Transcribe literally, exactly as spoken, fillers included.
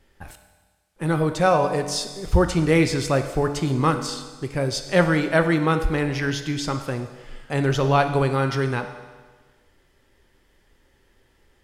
In a hotel, it's fourteen days is like fourteen months because every every month managers do something and there's a lot going on during that